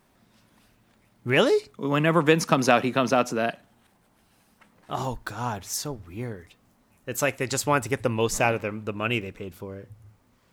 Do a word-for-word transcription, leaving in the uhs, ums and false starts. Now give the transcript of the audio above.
Really? Whenever Vince comes out, he comes out to that. Oh, God. It's so weird. It's like they just wanted to get the most out of the, the money they paid for it.